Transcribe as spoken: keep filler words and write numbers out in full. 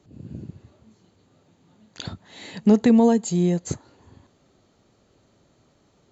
ну ты молодец